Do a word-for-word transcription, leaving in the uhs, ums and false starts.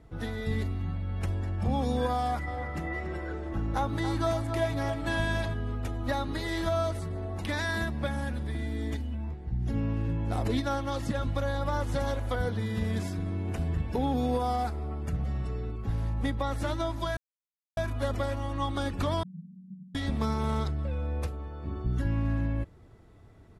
Amigos que gané y amigos que perdí. La vida no siempre va a ser feliz. Ua. Mi pasado fue fuerte, pero no me confirma.